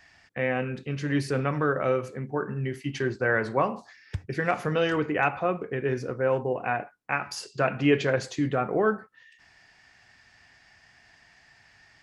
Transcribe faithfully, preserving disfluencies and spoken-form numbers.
and introduce a number of important new features there as well. If you're not familiar with the App Hub, it is available at apps dot D H I S two dot org.